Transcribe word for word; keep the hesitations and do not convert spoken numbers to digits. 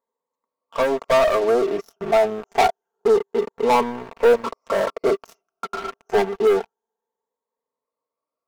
How far away is Manfaat Islam Home for Kids from here?